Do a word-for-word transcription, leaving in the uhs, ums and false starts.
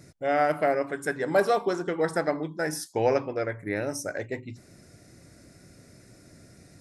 Ah, farofa de sadia. Mas uma coisa que eu gostava muito na escola quando eu era criança é que aqui